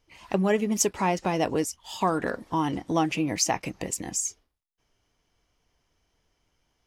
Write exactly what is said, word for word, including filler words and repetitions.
And what have you been surprised by that was harder on launching your second business?